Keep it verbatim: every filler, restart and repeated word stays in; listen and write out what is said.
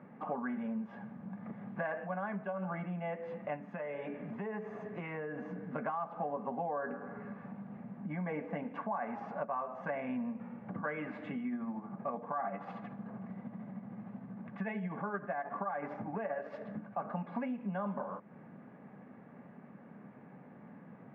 readings that when I'm done reading it and say, this is the gospel of the Lord, you may think twice about saying, praise to you, O Christ. Today you heard that Christ list a complete number